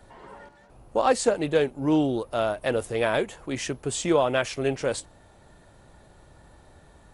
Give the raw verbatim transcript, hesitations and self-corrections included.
Well, I certainly don't rule uh, anything out. We should pursue our national interest